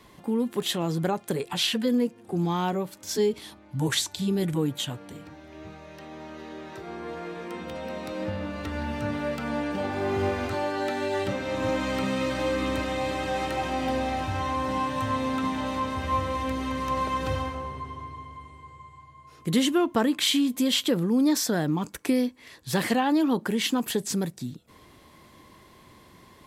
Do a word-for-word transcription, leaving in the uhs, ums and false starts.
Kulu počala s bratry Ašviny, Kumárovci, božskými dvojčaty. Když byl Parikšít ještě v lůně své matky, zachránil ho Krišna před smrtí.